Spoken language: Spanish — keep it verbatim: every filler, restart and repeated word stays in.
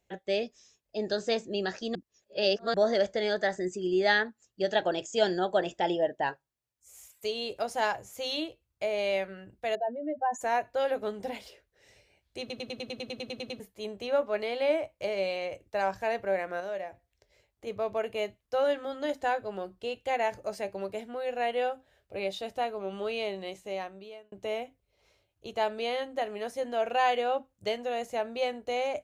Entonces me imagino eh, que vos debés tener otra sensibilidad y otra conexión, ¿no? Con esta libertad. Sí, o sea, sí, em, pero también me pasa todo lo contrario. Instintivo, ponele, eh, trabajar de programadora. Tipo, porque todo el mundo estaba como, ¿qué carajo? O sea, como que es muy raro, porque yo estaba como muy en ese ambiente. Y también terminó siendo raro dentro de ese ambiente